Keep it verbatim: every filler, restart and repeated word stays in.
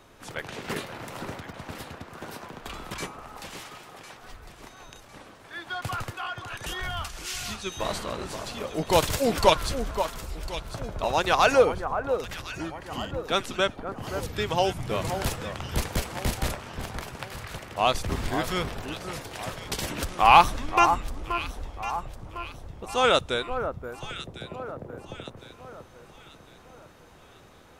Weg. Diese Bastarde sind hier. Oh Gott, oh Gott, oh Gott, oh Gott. Da waren ja alle. Da waren ja alle. Die ganze Map auf dem Haufen da. Was? Hilfe? Ach Mann! Was soll das denn? Was soll das denn?